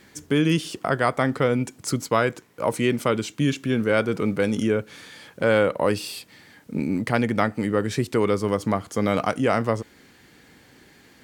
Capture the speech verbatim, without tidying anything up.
billig ergattern könnt, zu zweit auf jeden Fall das Spiel spielen werdet und wenn ihr äh, euch keine Gedanken über Geschichte oder sowas macht, sondern ihr einfach